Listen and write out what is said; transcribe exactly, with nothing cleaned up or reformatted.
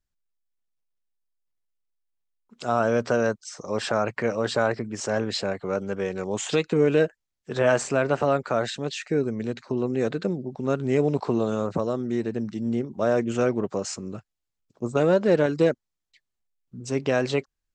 Aa, evet evet, o şarkı o şarkı güzel bir şarkı, ben de beğeniyorum. O sürekli böyle Reels'lerde falan karşıma çıkıyordu. Millet kullanıyor, dedim bu- bunlar niye bunu kullanıyor falan, bir dedim dinleyeyim. Baya güzel grup aslında. Bu sefer de herhalde bize gelecek